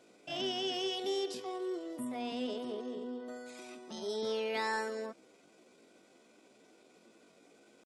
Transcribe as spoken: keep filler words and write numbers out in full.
美丽沉醉，你让我